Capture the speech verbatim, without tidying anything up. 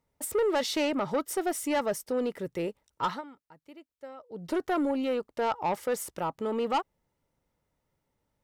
अस्मिन् वर्षे महोत्सवस्य वस्तूनि कृते अहम् अतिरिक्त उद्धृतमूल्ययुक्त आफर्स् प्राप्नोमि वा?